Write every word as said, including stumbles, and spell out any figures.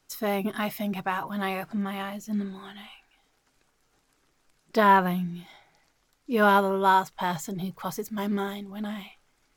thing I think about when I open my eyes in the morning. Darling, you are the last person who crosses my mind when I